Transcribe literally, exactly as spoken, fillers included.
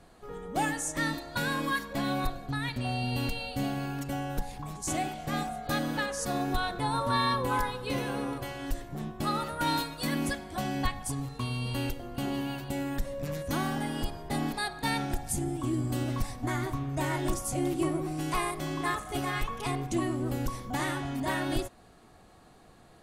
To you, and nothing I can do.